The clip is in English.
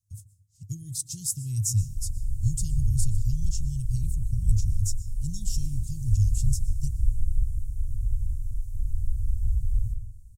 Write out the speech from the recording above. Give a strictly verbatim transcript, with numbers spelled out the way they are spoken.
It works just the way it sounds. You tell Progressive how much you want to pay for car insurance, and they'll show you coverage options that...